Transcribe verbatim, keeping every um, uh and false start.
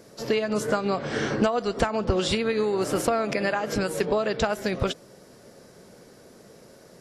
što jednostavno da odu tamo da uživaju sa svojom generacijom, da se bore časno i pošteno.